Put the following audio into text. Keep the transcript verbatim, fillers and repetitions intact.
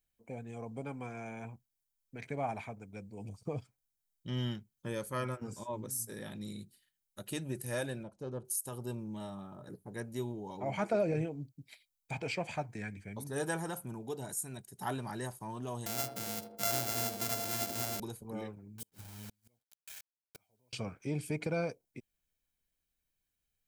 يعني ربنا ما ما يكتبها على حد بجد والله. امم هي فعلا بس اه بس يعني اكيد بيتهيألي انك تقدر تستخدم آه، الحاجات دي و- او حتى وتشوفها. يعني تحت اشراف حد، يعني اصل فاهمني. هي ده الهدف من وجودها اساسا، انك تتعلم عليها. فهو لو هي مهما مهما هي موجوده مهما هي موجوده في الكليه. و- ايه الفكره؟